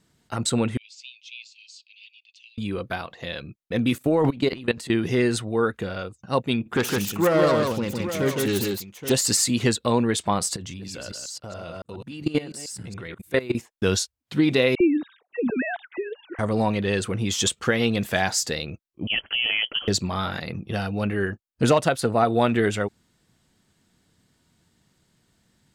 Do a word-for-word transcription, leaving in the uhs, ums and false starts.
I'm someone who's seen Jesus, and I need to tell you about him. And before we get even to his work of helping Christians grow and planting churches, just to see his own response to Jesus, uh, obedience and great faith, those three days, however long it is, when he's just praying and fasting, his mind. You know, I wonder, there's all types of I wonders. Are